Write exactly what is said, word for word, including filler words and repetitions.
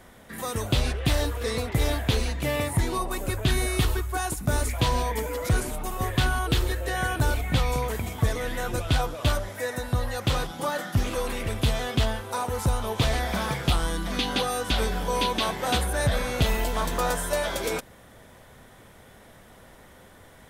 For the weekend, thinking we can see what we could be if we press fast forward. Just one more round and you're down out the door. Fill another cup up, feeling on your butt. What? You don't even care now. I was unaware how fine you was before my bus set in. My bus set in.